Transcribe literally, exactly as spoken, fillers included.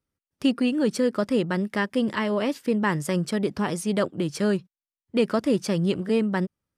thì quý người chơi có thể bắn cá kinh iOS phiên bản dành cho điện thoại di động để chơi. Để có thể trải nghiệm game bắn